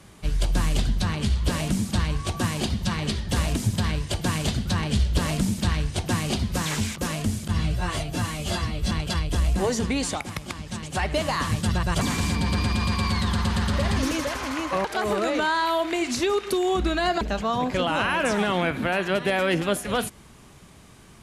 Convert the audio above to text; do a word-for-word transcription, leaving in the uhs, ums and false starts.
Eu sou bicho. Vai pegar. Peraí, mal, mediu tudo, né? Tá bom? Claro, não. É pra você.